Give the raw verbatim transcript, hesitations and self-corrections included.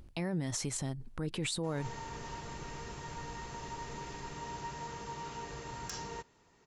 Aramis, he said, break your sword.